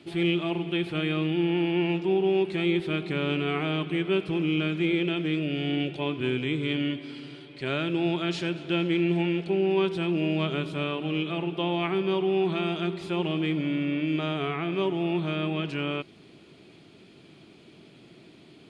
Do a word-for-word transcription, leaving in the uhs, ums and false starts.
في الأرض فينظروا كيف كان عاقبة الذين من قبلهم كانوا أشد منهم قوة وأثاروا الأرض وعمروها أكثر مما عمروها وجاءوا